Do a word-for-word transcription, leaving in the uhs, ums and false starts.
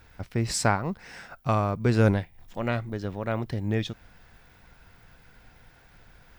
cà phê sáng. Uh, bây giờ này, Võ Nam, bây giờ Võ Nam có thể nêu cho